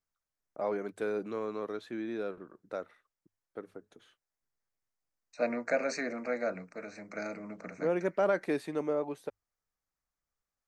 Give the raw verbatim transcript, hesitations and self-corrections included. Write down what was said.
Ah, obviamente no, no recibir y dar, dar. Perfectos. O sea, nunca recibir un regalo, pero siempre dar uno perfecto. Marica, ¿para qué si no me va a gustar?